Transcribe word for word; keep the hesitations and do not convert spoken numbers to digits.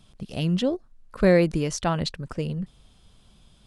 The angel? Queried the astonished McLean.